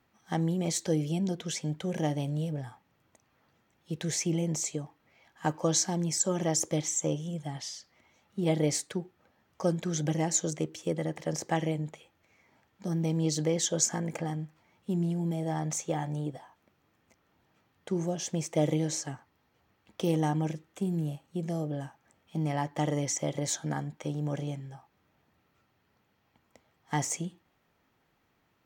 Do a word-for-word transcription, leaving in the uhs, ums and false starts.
A mí me estoy viendo tu cintura de niebla y tu silencio acosa a mis horas perseguidas y eres tú con tus brazos de piedra transparente donde mis besos anclan y mi húmeda ansia anida. Tu voz misteriosa que el amor tiñe y dobla en el atardecer resonante y muriendo. Así